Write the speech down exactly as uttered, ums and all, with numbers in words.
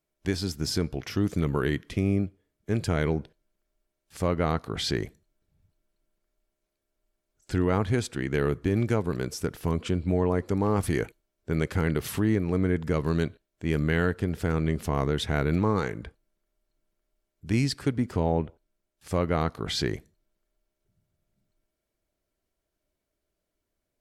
This is the simple truth number eighteen, entitled Phugocracy. Throughout history, there have been governments that functioned more like the mafia than the kind of free and limited government the American founding fathers had in mind. These could be called phugocracy.